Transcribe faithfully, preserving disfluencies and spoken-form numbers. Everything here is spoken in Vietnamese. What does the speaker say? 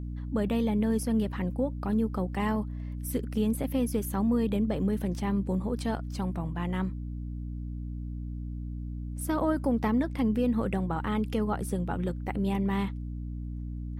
bởi đây là nơi doanh nghiệp Hàn Quốc có nhu cầu cao, dự kiến sẽ phê duyệt sáu mươi đến bảy mươi phần trăm vốn hỗ trợ trong vòng ba năm. Seoul cùng tám nước thành viên Hội đồng Bảo an kêu gọi dừng bạo lực tại Myanmar.